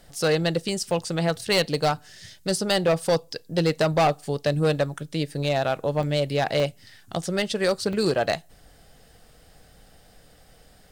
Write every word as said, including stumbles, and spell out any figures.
Så, men det finns folk som är helt fredliga men som ändå har fått det lite om bakfoten hur en demokrati fungerar och vad media är. Alltså människor är också lurade.